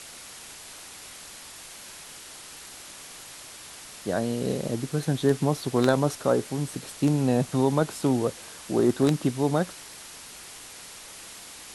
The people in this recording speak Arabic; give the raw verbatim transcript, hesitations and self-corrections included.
يعني اديك مثلا شايف مصر كلها ماسكه ايفون ستاشر برو ماكس و و عشرين برو ماكس.